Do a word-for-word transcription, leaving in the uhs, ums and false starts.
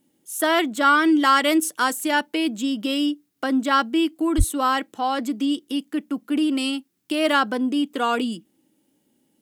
Sir जान Lawrence आसेआ भेजी गेई पंजाबी घुड़सोआर फौज दी इक टुकड़ी ने घेराबंदी त्रौड़ी।